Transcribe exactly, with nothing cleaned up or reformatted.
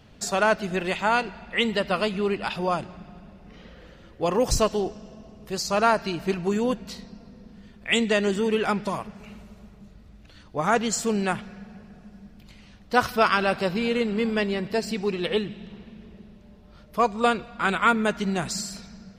الصلاة في الرحال عند تغير الأحوال، والرخصة في الصلاة في البيوت عند نزول الأمطار. وهذه السنة تخفى على كثير ممن ينتسب للعلم فضلا عن عامة الناس.